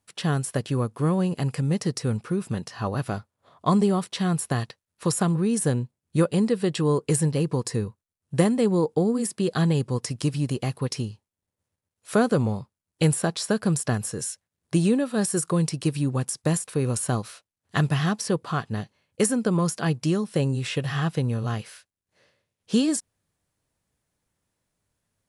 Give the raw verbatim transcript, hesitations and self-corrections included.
chance that you are growing and committed to improvement, however, on the off chance that, for some reason, your individual isn't able to, then they will always be unable to give you the equity. Furthermore, in such circumstances, the universe is going to give you what's best for yourself, and perhaps your partner isn't the most ideal thing you should have in your life. He is